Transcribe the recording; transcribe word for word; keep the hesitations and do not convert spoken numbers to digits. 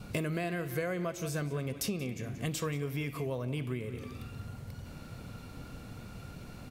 in a manner very much resembling a teenager entering a vehicle while inebriated.